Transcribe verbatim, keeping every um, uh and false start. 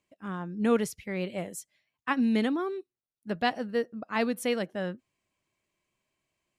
um, notice period is. At minimum, the, be- the I would say like the